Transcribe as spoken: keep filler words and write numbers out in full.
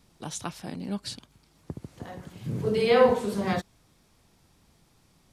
straffhöjningen också. Och det är också så här